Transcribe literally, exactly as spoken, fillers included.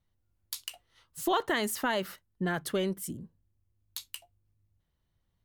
four times five na twenty.